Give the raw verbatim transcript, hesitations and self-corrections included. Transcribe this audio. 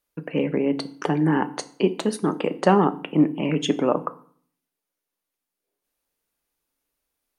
period than that, it does not get dark in Erciyeblog.